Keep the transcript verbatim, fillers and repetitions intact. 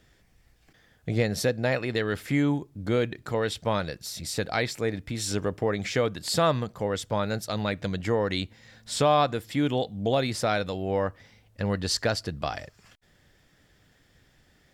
Again, said Knightley, there were few good correspondents. He said isolated pieces of reporting showed that some correspondents, unlike the majority, saw the futile, bloody side of the war and were disgusted by it.